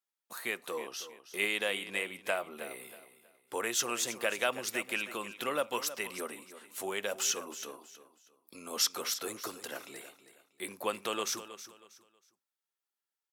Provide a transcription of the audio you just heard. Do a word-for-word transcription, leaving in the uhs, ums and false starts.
objetos era inevitable. Por eso nos encargamos de que el control a posteriori fuera absoluto. Nos costó encontrarle. En cuanto a los